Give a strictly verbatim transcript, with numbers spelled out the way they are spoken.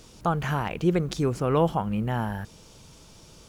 ตอนถ่ายที่เป็นคิวโซโล่ของนินา